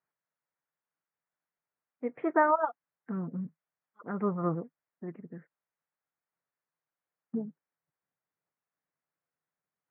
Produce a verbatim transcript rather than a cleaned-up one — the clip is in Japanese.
で、ピザはうんうん。あ、どうぞどうぞ。続けてください。うん。